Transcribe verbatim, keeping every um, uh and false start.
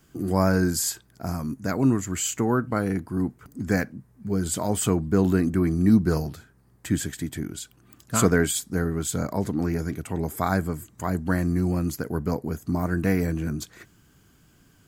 was, um, that one was restored by a group that was also building, doing new build two sixty-twos. Huh. So there's there was uh, ultimately, I think, a total of five of five brand new ones that were built with modern day engines.